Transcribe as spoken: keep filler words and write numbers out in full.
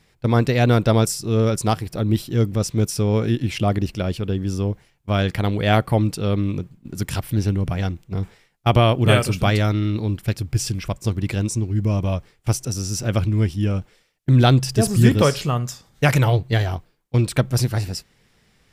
Da meinte er damals äh, als Nachricht an mich irgendwas mit so, ich, ich schlage dich gleich oder irgendwie so, weil Kanamu R kommt, ähm, also Krapfen ist ja nur Bayern, ne? Aber, oder ja, halt so stimmt. Bayern und vielleicht so ein bisschen schwappt noch über die Grenzen rüber, aber fast, also es ist einfach nur hier im Land des ja, so Bieres. Süddeutschland. Ja, genau, ja, ja. Und ich glaube, was nicht, weiß ich was.